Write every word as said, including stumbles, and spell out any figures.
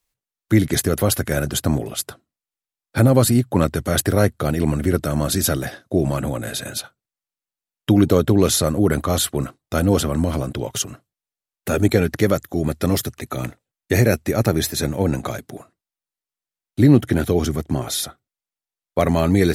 Pilkistivät vastakäännetystä mullasta. Hän avasi ikkunat ja päästi raikkaan ilman virtaamaan sisälle kuumaan huoneeseensa. Tuuli toi tullessaan uuden kasvun tai nousevan mahlan tuoksun. Tai mikä nyt kevätkuumetta nostattikaan, ja herätti atavistisen onnenkaipuun. Linnutkin touhusivat maassa. Varmaan mielet